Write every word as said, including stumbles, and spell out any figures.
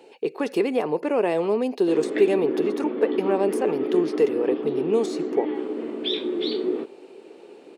e quel che vediamo per ora è un aumento dello spiegamento di truppe e un avanzamento ulteriore, quindi non si può